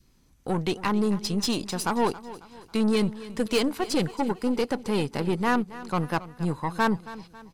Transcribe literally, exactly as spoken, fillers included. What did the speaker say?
ổn định an ninh chính trị cho xã hội. Tuy nhiên, thực tiễn phát triển khu vực kinh tế tập thể tại Việt Nam còn gặp nhiều khó khăn.